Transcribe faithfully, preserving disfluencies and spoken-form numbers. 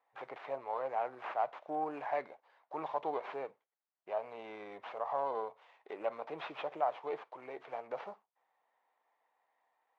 ذاكر فيها المواد، عدد الساعات، كل حاجة، كل خطوة بحساب. يعني بصراحة لما تمشي بشكل عشوائي في الكلية في الهندسة